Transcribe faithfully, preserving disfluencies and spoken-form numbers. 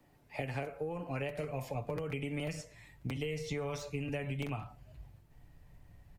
had her own oracle of Apollo Didymeus Milesios in the Didyma.